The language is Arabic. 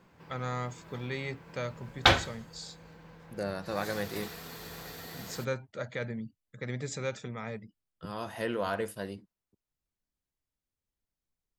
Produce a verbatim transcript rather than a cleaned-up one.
انا في كلية كمبيوتر ساينس. ده تبع جامعة ايه؟ السادات اكاديمي، اكاديمية السادات في المعادي. اه، حلو، عارفها دي.